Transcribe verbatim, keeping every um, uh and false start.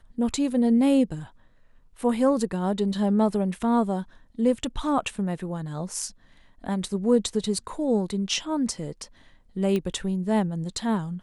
not even a neighbour, for Hildegard and her mother and father lived apart from everyone else, and the wood that is called Enchanted lay between them and the town.